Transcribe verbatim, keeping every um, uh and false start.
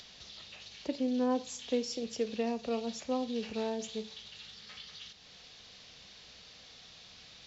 тринадцатое сентября православный праздник